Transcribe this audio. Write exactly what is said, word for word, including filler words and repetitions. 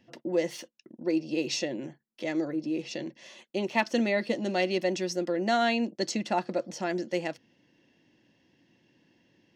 with radiation, gamma radiation. In Captain America and the Mighty Avengers number nine, the two talk about the times that they have